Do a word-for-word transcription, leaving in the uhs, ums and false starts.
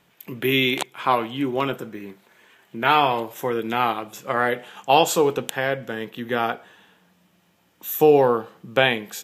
be how you want it to be. Now for the knobs. All right. Also with the pad bank, you got four banks.